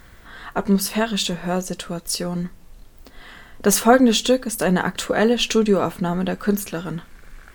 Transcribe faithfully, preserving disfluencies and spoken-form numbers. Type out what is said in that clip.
Atmosphärische Hörsituation. Das folgende Stück ist eine aktuelle Studioaufnahme der Künstlerin.